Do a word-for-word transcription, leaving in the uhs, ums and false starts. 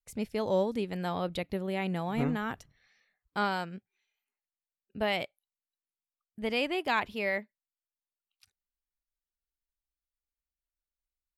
Makes me feel old, even though objectively I know I am mm-hmm. not. Um, but the day they got here,